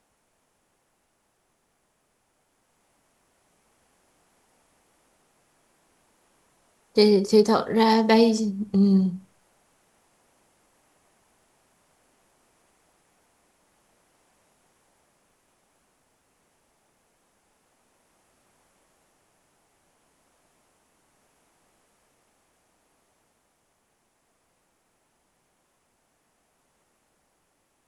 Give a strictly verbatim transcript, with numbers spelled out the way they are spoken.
thì thì thật ra bây ừ,